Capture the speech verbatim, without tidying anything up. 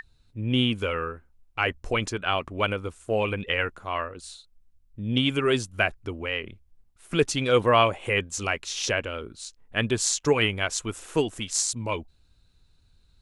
Neither, I pointed out one of the fallen air cars. Neither is that the way, flitting over our heads like shadows and destroying us with filthy smoke.